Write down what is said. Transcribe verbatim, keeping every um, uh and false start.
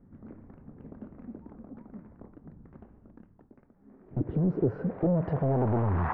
Appearance ist immaterielle Belohnung.